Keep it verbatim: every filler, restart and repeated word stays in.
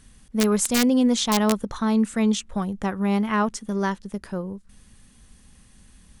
They were standing in the shadow of the pine-fringed point that ran out to the left of the cove.